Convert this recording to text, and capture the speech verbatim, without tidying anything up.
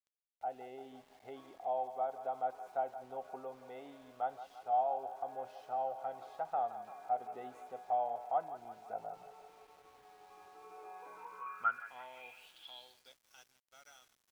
علیک هی آوردمت صد نقل و می، من شاهم و شاهنشهم پرده سپاهان میزنم. من آفتاب انورم